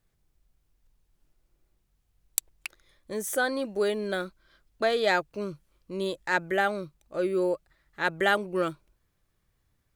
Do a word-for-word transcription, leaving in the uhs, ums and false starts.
Nsani buenna kpé yakun ni ablan oyo ablan gwan.